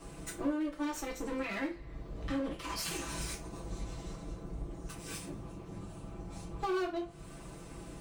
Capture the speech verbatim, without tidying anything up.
Moving closer to the mirror, I'm gonna catch you. I love it.